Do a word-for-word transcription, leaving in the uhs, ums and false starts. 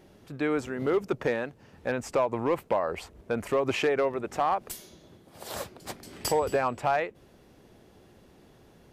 To do is remove the pin and install the roof bars. Then throw the shade over the top, pull it down tight,